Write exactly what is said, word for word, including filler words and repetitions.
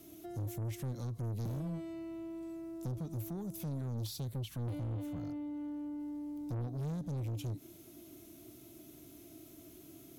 The first string open again. Then put the fourth finger on the second string third fret. Then what will happen is you'll take